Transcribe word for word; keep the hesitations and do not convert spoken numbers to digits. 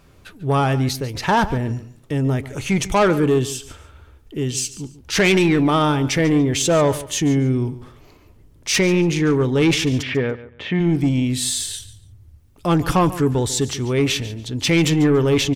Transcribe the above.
why these things happen. And like a huge part of it is is training your mind, training yourself to change your relationship to these uncomfortable situations, and changing your relationship